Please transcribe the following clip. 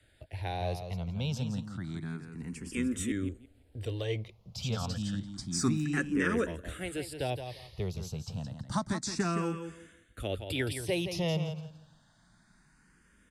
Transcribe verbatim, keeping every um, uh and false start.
has an amazingly creative and interesting into the leg geometry. So at now all kinds of stuff. There's a satanic puppet show called Dear Satan.